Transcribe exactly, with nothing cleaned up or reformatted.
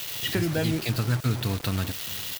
És körülbelül... Egyébként az Apple-től nagyobb.